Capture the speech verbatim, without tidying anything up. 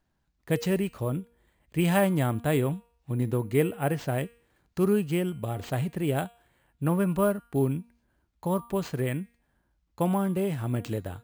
ᱠᱟᱹᱪᱷᱟᱹᱨᱤ ᱠᱷᱚᱱ ᱨᱤᱦᱟᱹᱭ ᱧᱟᱢ ᱛᱟᱭᱚᱢ ᱩᱱᱤᱫᱚ ᱜᱮᱞᱟᱨᱮᱥᱟᱭ ᱛᱩᱨᱩᱭᱜᱮᱞ ᱵᱟᱨ ᱥᱟᱹᱦᱤᱛ ᱨᱮᱭᱟᱜ ᱱᱚᱵᱷᱮᱢᱵᱚᱨ ᱯᱩᱱ ᱠᱚᱨᱯᱥ ᱨᱮᱱ ᱠᱚᱢᱟᱱᱰ ᱮ ᱦᱟᱢᱮᱴ ᱞᱮᱫᱟ ᱾